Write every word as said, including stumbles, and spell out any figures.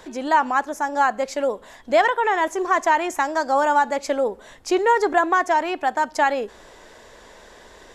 జిల్లా మాతృ సంఘ అధ్యక్షులు దేవరకొండ నరసింహాచారి, సంఘ గౌరవాధ్యక్షులు చిన్నోజు బ్రహ్మచారి, ప్రతాప్చారి